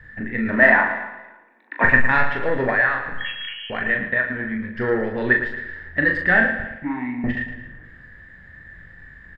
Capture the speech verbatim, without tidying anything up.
and in the mouth, I can arch it all the way up, way down without moving the jaw or the lips, and it's going to change